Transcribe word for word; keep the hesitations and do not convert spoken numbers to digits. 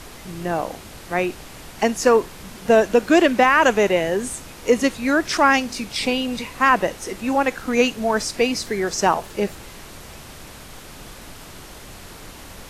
No, right? And so the, the good and bad of it is, is if you're trying to change habits, if you want to create more space for yourself, if